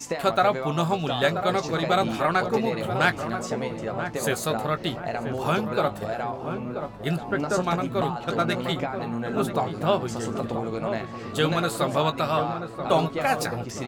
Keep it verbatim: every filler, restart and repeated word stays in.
ଦକ୍ଷତାର ପୁନଃ ମୂଲ୍ୟାଙ୍କନ କରିବାର ଧାରଣାକୁ ମୁଁ ଘୃଣା କରିଛି। ଶେଷ ଥରଟି ଭୟଙ୍କର ଥିଲା। ଇନ୍ସପେକ୍ଟରମାନଙ୍କ ରୁକ୍ଷତା ଦେଖି ମୁଁ ସ୍ତବ୍ଧ ହୋଇଯାଇଥିଲି, ଯେଉଁମାନେ ସମ୍ଭବତଃ ଟଙ୍କା ଚାହାନ୍ତି।